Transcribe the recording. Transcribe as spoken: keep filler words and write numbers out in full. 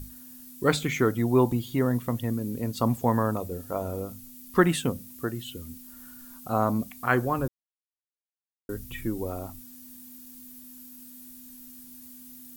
rest assured you will be hearing from him in, in some form or another uh, pretty soon, pretty soon. Um, I wanted to uh,